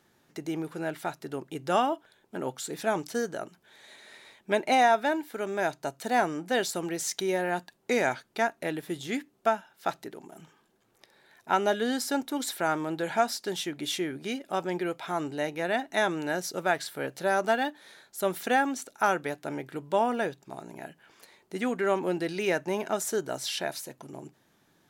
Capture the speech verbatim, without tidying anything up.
multidimensionell fattigdom idag men också i framtiden. Men även för att möta trender som riskerar att öka eller fördjupa fattigdomen. Analysen togs fram under hösten tjugo tjugo av en grupp handläggare, ämnes- och verksföreträdare som främst arbetar med globala utmaningar. Det gjorde de under ledning av Sidas chefsekonom.